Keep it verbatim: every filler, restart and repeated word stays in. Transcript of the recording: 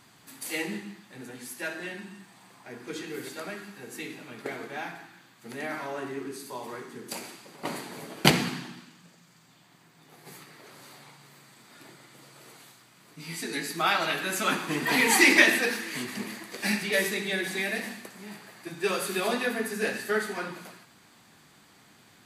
in, and as I step in, I push into her stomach, and at the same time I grab her back. From there, all I do is fall right through. You're sitting there smiling at this one. You can see it. Do you guys think you understand it? Yeah. The, so the only difference is this. First one,